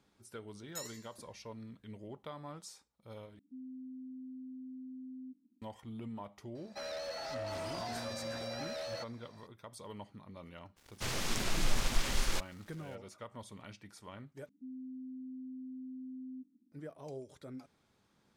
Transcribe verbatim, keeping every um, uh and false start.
Das ist der Rosé, aber den gab es auch schon in Rot damals. Äh, noch Le Mateau. Mhm. Und dann gab es aber noch einen anderen, ja. Tatsächlich. Genau. Ja, es gab noch so einen Einstiegswein. Ja. Wir auch. Dann